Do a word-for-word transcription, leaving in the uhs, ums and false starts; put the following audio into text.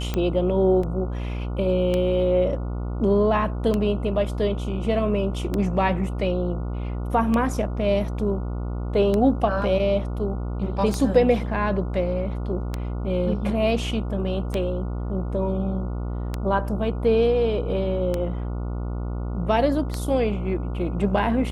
chega novo. É, lá também tem bastante, geralmente os bairros têm farmácia perto, tem U P A ah, perto, importante. Tem supermercado perto, é, uhum. creche também tem. Então lá tu vai ter é, várias opções de, de, de bairros